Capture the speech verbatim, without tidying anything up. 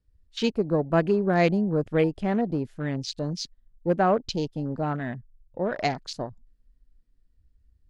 She could go buggy riding with Ray Kennedy, for instance, without taking Gunner or Axel.